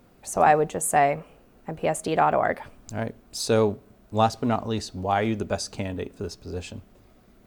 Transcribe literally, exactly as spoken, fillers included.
So I would just say M P S D dot org. All right. So last but not least, why are you the best candidate for this position?